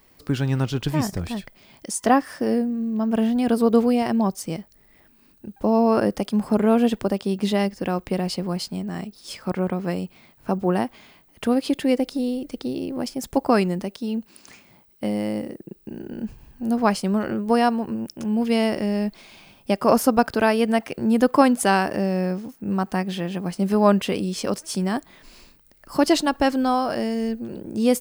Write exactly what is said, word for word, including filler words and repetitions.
spojrzenie na rzeczywistość. Tak, tak. Strach, mam wrażenie, rozładowuje emocje. Po takim horrorze, czy po takiej grze, która opiera się właśnie na jakiejś horrorowej fabule, człowiek się czuje taki, taki właśnie spokojny, taki yy, no właśnie, bo ja m- mówię yy, jako osoba, która jednak nie do końca yy, ma tak, że, że właśnie wyłączy i się odcina, chociaż na pewno yy, jest